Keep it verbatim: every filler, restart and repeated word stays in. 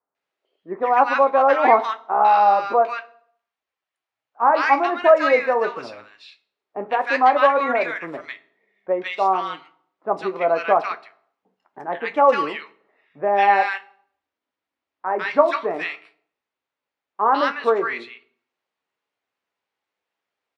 You can, you laugh, can laugh about that all you want, want. Uh, but, but I, I, I'm going to tell you as a listener. In fact, they might have already heard it from me, based on some people that I've talked to. And I can tell you that I don't think I'm as crazy